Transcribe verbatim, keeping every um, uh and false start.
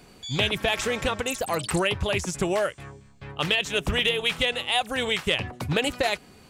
Manufacturing companies are great places to work. Imagine a three-day weekend every weekend. Manufac-